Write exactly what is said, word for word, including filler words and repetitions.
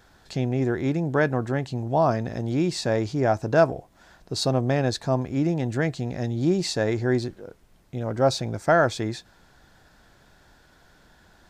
came neither eating bread nor drinking wine, and ye say, he hath a devil. The Son of Man is come eating and drinking, and ye say," here he's you know, addressing the Pharisees,